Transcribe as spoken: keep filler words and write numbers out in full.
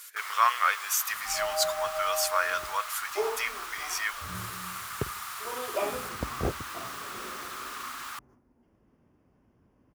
Im Rang eines Divisionskommandeurs war er dort für die Demobilisierung.